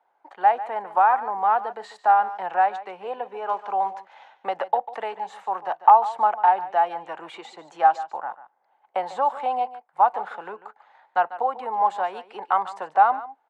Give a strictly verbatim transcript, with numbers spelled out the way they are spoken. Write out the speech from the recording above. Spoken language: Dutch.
leidt een waar nomadenbestaan en reist de hele wereld rond met de optredens voor de alsmaar uitdijende Russische diaspora. En zo ging ik, wat een geluk, naar Podium Mozaïek in Amsterdam